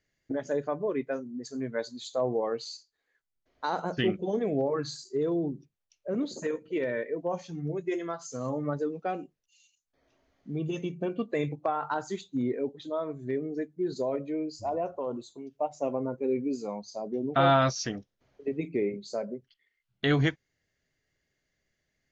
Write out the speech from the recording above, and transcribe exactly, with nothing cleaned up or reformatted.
minha série favorita nesse universo de Star Wars. A, a, o Sim. Clone Wars, eu, eu não sei o que é. Eu gosto muito de animação, mas eu nunca me dediquei tanto tempo para assistir. Eu costumava ver uns episódios aleatórios, como passava na televisão, sabe? Eu nunca Ah, sim. me dediquei, sabe? Eu